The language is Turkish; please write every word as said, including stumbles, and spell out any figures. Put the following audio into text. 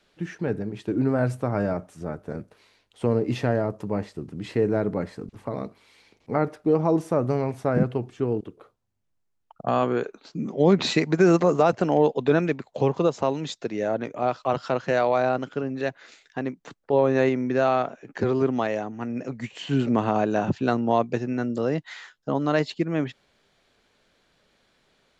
Düşmedim. İşte üniversite hayatı zaten. Sonra iş hayatı başladı. Bir şeyler başladı falan. Artık böyle halı sahadan halı sahaya topçu olduk. Abi o şey bir de zaten o, o dönemde bir korku da salmıştır ya. Hani ar- arka arkaya o ayağını kırınca hani futbol oynayayım bir daha kırılır mı ayağım? Hani güçsüz mü hala filan muhabbetinden dolayı. Ben onlara hiç girmemiş.